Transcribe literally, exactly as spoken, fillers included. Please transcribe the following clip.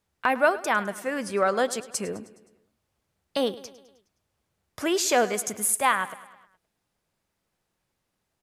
I wrote down the foods you are allergic to. eight. Please show this to the staff.